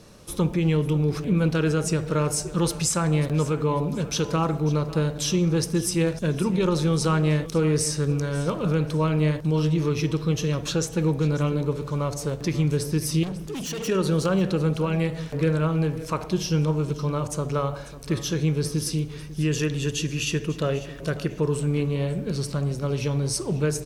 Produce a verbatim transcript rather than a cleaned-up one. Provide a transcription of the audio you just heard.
Wstąpienie od umów, inwentaryzacja prac, rozpisanie nowego przetargu na te trzy inwestycje. Drugie rozwiązanie to jest no, ewentualnie możliwość dokończenia przez tego generalnego wykonawcę tych inwestycji. I trzecie rozwiązanie to ewentualnie generalny, faktyczny nowy wykonawca dla tych trzech inwestycji, jeżeli rzeczywiście tutaj takie porozumienie zostanie znalezione z obecnym